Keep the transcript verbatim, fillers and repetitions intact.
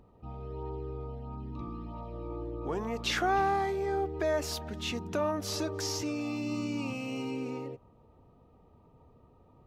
When you try your best but you don't succeed,